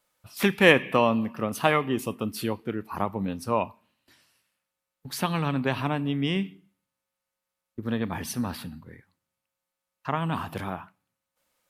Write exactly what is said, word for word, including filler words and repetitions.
실패했던 그런 사역이 있었던 지역들을 바라보면서 묵상을 하는데 하나님이 이분에게 말씀하시는 거예요. 사랑하는 아들아,